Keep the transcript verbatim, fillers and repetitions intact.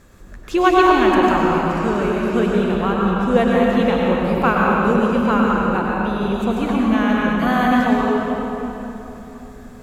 ที่ว่าที่ทำงานประจำเคยเคยมีแบบว่ามีเพื่อนนะที่แบบบ่นให้ฟังเรื่องนี้ให้ฟังแบบมีคนที่ทำงานหัวหน้าที่เขา